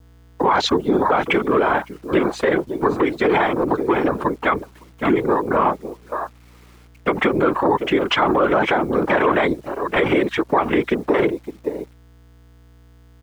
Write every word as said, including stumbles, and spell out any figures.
qua số dư ba triệu đô la, tiền sale vẫn bị giới hạn ở mức mười lăm phần trăm dưới ngưỡng đó. Tổng trưởng ngân khố Jim Chalmers nói rằng những thay đổi này thể hiện sự quản lý kinh tế